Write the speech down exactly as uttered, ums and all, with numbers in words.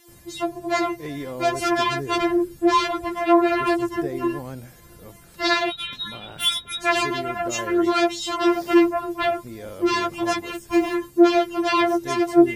Hey y'all, it's Khalil. This is day one of my video diary of me uh, being homeless. Stay tuned.